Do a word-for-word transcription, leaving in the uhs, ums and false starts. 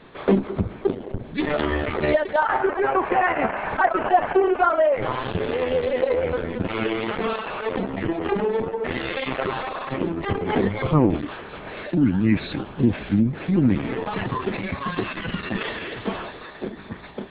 Verdade, eu não quero! Vai ser tudo valer! Raul, o início, o fim e o meio.